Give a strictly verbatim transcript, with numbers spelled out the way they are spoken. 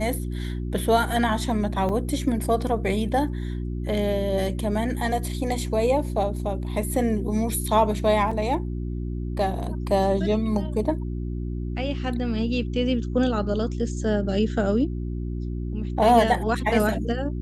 ناس. بس هو انا عشان ما اتعودتش من فترة بعيدة، آه كمان انا تخينة شوية، ف- فبحس ان الامور صعبة شوية عليا ك خصوصا كجيم كده وكده. اي حد ما يجي يبتدي بتكون العضلات لسه ضعيفة قوي اه، ومحتاجة لا مش واحدة عايزة اقول واحدة.